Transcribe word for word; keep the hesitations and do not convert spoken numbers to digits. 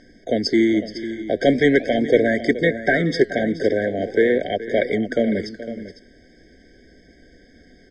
कौन सी कंपनी में काम कर रहे हैं, कितने टाइम से काम कर रहे हैं वहाँ पे, आपका इनकम